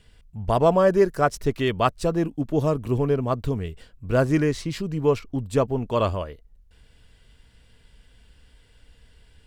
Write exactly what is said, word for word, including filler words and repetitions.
বাবা মায়েদের কাছ থেকে বাচ্চাদের উপহার গ্রহণের মাধ্যমে ব্রাজিলে শিশু দিবস উদযাপন করা হয়।